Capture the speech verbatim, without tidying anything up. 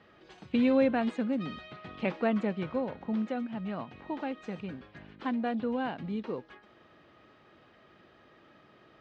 브이오에이 방송은 객관적이고 공정하며 포괄적인 한반도와 미국,